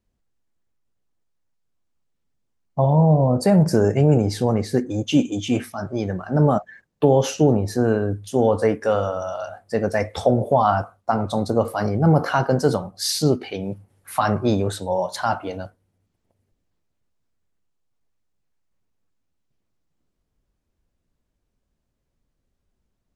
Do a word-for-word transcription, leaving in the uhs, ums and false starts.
哦，这样子，因为你说你是一句一句翻译的嘛，那么多数你是做这个这个在通话当中这个翻译，那么它跟这种视频翻译有什么差别呢？